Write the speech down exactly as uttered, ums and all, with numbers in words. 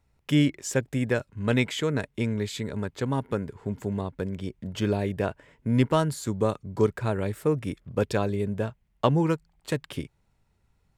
ꯀꯤ ꯁꯛꯇꯤꯗ ꯃꯅꯦꯛꯁꯣꯅ ꯏꯪ ꯂꯤꯁꯤꯡ ꯑꯃ ꯆꯃꯥꯄꯟ ꯍꯨꯝꯐꯨ ꯃꯥꯄꯟꯒꯤ ꯖꯨꯂꯥꯏꯗ ꯅꯤꯄꯥꯟ ꯁꯨꯕ ꯒꯣꯔꯈꯥ ꯔꯥꯏꯐꯜꯒꯤ ꯕꯠꯇꯥꯂꯤꯌꯟꯗ ꯑꯃꯨꯔꯛ ꯆꯠꯈꯤ꯫